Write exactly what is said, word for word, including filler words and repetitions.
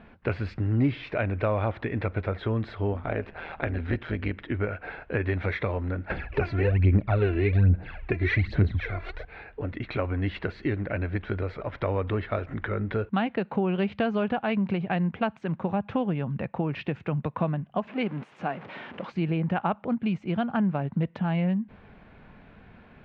dass es nicht eine dauerhafte Interpretationshoheit, eine Witwe gibt über äh, den Verstorbenen. Das wäre gegen alle Regeln der Geschichtswissenschaft. Und ich glaube nicht, dass irgendeine Witwe das auf Dauer durchhalten könnte. Maike Kohl-Richter sollte eigentlich einen Platz im Kuratorium der Kohl-Stiftung bekommen, auf Lebenszeit. Doch sie lehnte ab und ließ ihren Anwalt mitteilen: